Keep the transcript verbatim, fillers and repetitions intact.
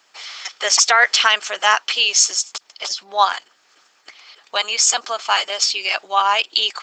The start time for that piece is, is one. When you simplify this, you get y equals